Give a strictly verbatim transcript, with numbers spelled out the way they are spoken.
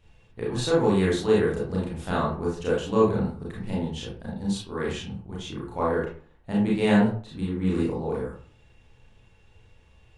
It was several years later that Lincoln found with Judge Logan the companionship and inspiration which he required and began to be really a lawyer.